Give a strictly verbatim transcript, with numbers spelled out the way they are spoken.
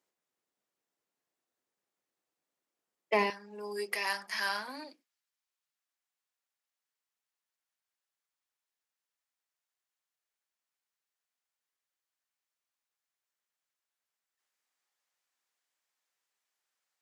Càng lùi càng thắng.